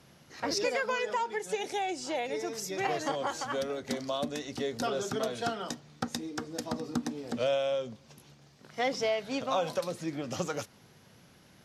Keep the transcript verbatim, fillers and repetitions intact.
Acho que agora está a aparecer reja, não estou a perceber. Não estou a perceber quem manda e quem é que merece mais. Sim, mas ainda falta as opiniões. Reja, viva! Olha, estava a seguir, estava a